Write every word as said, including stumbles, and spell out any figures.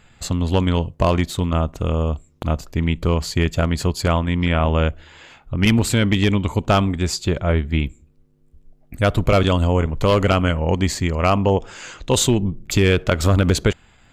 som zlomil palicu nad, nad týmito sieťami sociálnymi, ale my musíme byť jednoducho tam, kde ste aj vy. Ja tu pravidelne hovorím o Telegrame, o Odyssey, o Rumble. To sú tie tzv. bezpečné